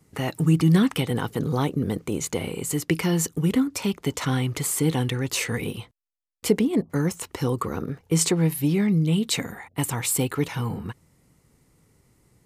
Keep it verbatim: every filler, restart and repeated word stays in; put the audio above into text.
that we do not get enough enlightenment these days is because we don't take the time to sit under a tree. To be an earth pilgrim is to revere nature as our sacred home.